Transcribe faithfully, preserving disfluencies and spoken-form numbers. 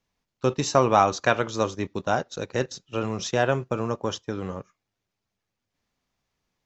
Tot i salvar els càrrecs dels diputats, aquests renunciaren per una qüestió d'honor.